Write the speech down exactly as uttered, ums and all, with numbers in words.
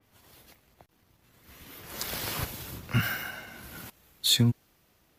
清